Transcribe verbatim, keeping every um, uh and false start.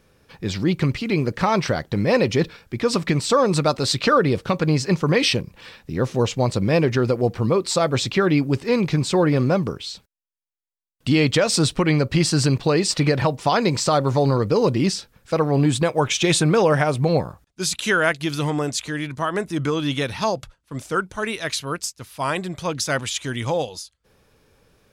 is recompeting the contract to manage it because of concerns about the security of companies' information. The Air Force wants a manager that will promote cybersecurity within consortium members. D H S is putting the pieces in place to get help finding cyber vulnerabilities. Federal News Network's Jason Miller has more. The Secure Act gives the Homeland Security Department the ability to get help from third-party experts to find and plug cybersecurity holes.